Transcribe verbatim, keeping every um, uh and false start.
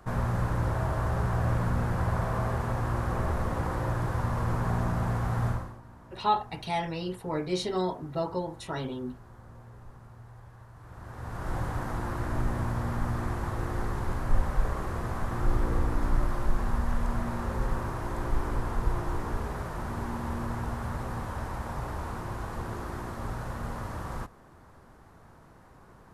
Pop Academy for additional vocal training.